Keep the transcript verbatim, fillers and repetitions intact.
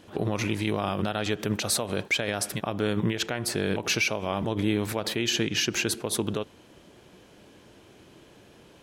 umożliwiła na razie tymczasowy przejazd, aby mieszkańcy Okrzyszowa mogli w łatwiejszy i szybszy sposób do